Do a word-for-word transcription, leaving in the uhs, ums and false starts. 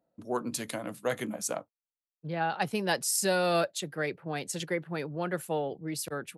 important to kind of recognize that. Yeah, I think that's such a great point. Such a great point. Wonderful research.